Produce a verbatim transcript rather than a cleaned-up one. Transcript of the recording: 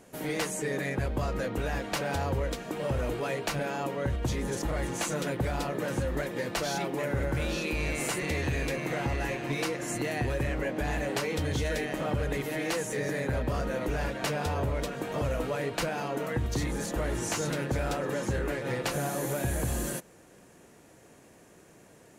Yes, it ain't about that black power or the white power. Jesus Christ, the Son of God, resurrected power. Sitting in a crowd like this, yeah, with everybody waving straight, pumping their fists. It ain't about the black power or the white power. Jesus Christ, the Son of God, resurrected power.